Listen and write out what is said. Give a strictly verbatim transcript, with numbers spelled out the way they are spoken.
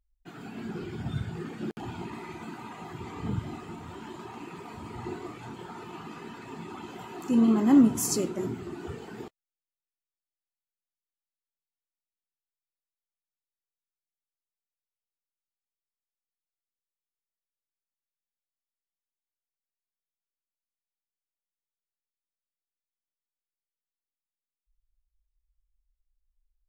దీన్ని మనం మిక్స్ చేద్దాం.